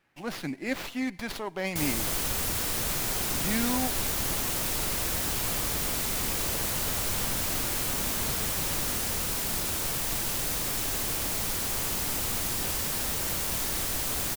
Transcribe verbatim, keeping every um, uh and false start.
listen, if you disobey me, you